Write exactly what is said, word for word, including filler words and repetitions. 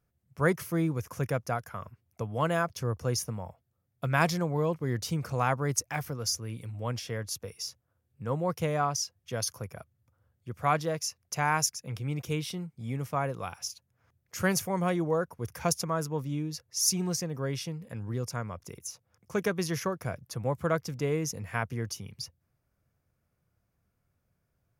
Break free with ClickUp dot com, the one app to replace them all. Imagine a world where your team collaborates effortlessly in one shared space. No more chaos, just ClickUp. Your projects, tasks, and communication unified at last. Transform how you work with customizable views, seamless integration, and real-time updates. ClickUp is your shortcut to more productive days and happier teams.